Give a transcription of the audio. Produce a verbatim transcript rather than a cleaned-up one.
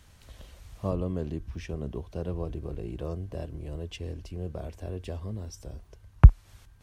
حالا ملی پوشان دختر والیبال ایران در میان چهل تیم برتر جهان هستند.